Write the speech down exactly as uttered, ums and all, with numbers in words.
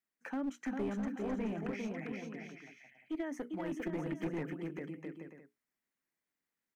comes to them before they understand. He doesn't wait for them to get there.